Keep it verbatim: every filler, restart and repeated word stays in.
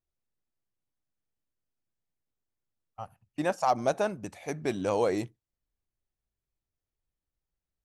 في ناس عامة بتحب اللي هو ايه،